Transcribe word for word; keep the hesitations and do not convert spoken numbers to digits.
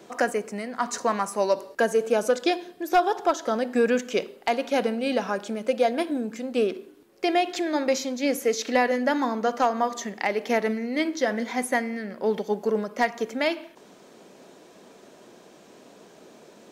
Qəzetinin açıqlaması olub. Qəzet yazır ki, Müsavat başqanı görür ki, Əli Kərimli ilə hakimiyyətə gəlmək mümkün deyil. Demək, iki min on beşinci il seçkilərində mandat almaq üçün Əli Kərimlinin Cəmil Həsəninin olduğu qurumu tərk etmək